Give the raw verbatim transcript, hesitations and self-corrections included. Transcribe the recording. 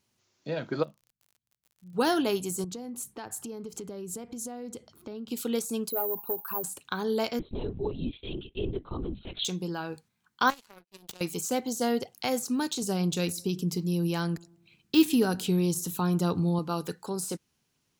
Yeah, good luck. Well, ladies and gents, that's the end of today's episode. Thank you for listening to our podcast and let us know what you think in the comment section below. I hope you enjoyed this episode as much as I enjoyed speaking to Neil Young. If you are curious to find out more about the concept